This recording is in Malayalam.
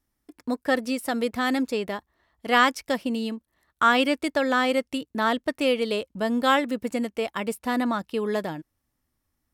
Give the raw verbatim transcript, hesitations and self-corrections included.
മുഖർജി സംവിധാനം ചെയ്ത രാജ്‌കഹിനിയും ആയിരത്തിതൊള്ളായിരത്തിനാല്പത്തേഴിലെ ബംഗാൾ വിഭജനത്തെ അടിസ്ഥാനമാക്കിയുള്ളതാണ്.